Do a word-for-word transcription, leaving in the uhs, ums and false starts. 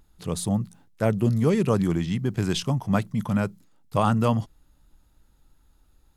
اولتراسوند در دنیای رادیولوژی به پزشکان کمک می‌کند تا اندام